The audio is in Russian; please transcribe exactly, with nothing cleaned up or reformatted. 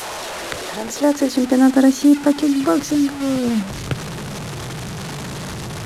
трансляция чемпионата россии по кикбоксингу.